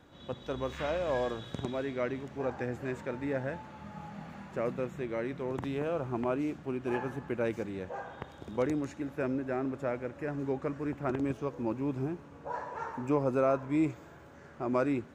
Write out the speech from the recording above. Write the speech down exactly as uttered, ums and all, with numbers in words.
पत्थर बरसा है और हमारी गाड़ी को पूरा तहस नहस कर दिया है। चारों तरफ से गाड़ी तोड़ दी है और हमारी पूरी तरीके से पिटाई करी है। बड़ी मुश्किल से हमने जान बचा करके हम गोकलपुरी थाने में इस वक्त मौजूद हैं। जो हजरात भी हमारी